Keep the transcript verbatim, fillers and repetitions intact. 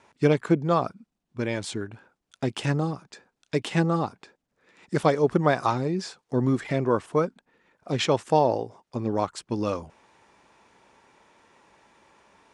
Yet I could not, but answered, I cannot, I cannot. If I open my eyes, or move hand or foot, I shall fall on the rocks below.